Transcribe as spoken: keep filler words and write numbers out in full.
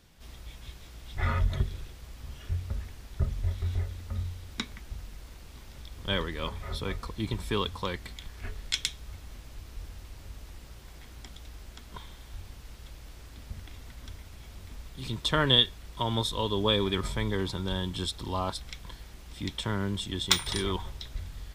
There we go. So it, you can feel it click. You can turn it almost all the way with your fingers, and then just the last few turns you just need to